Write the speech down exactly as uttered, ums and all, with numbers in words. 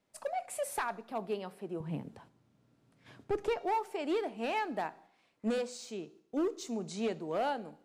Como é que se sabe que alguém auferiu renda? Porque o auferir renda, neste último dia do ano,